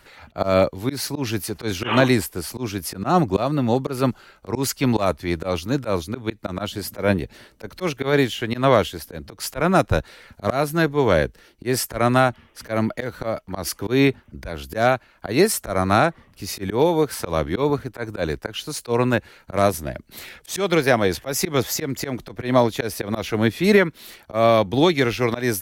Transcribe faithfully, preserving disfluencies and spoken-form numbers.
Вы служите, то есть журналисты, служите нам, главным образом, русским Латвии, должны, должны быть на нашей стороне. Так кто же говорит, что не на вашей стороне? Только сторона-то разная бывает. Есть сторона, скажем, эхо Москвы, дождя, а есть сторона Киселевых, Соловьевых и так далее. Так что стороны разные. Все, друзья мои, спасибо всем тем, кто принимал участие в нашем эфире. Блогер, журналист